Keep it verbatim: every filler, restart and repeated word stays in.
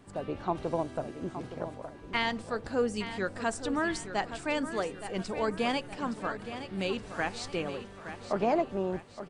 It's got to be comfortable and it's got to be comfortable for it. And for Cozy Pure customers, that translates into organic comfort, made fresh daily. Organic means